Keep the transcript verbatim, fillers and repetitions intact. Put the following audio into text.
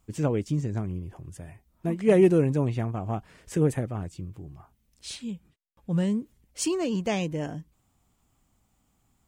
至少为精神上与你同在。那越来越多人这种想法的话，社会才有办法进步嘛。是我们新的一代的